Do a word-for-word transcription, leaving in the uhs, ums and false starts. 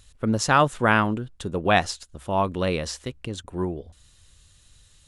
From the south round to the west the fog lay as thick as gruel.